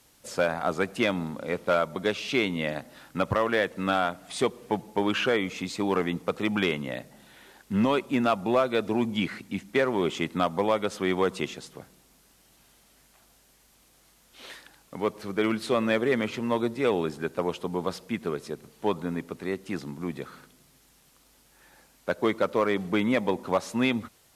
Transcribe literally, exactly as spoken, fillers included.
а затем это обогащение направлять на все повышающийся уровень потребления, но и на благо других, и в первую очередь на благо своего Отечества. Вот в дореволюционное время очень много делалось для того, чтобы воспитывать этот подлинный патриотизм в людях. Такой, который бы не был квасным,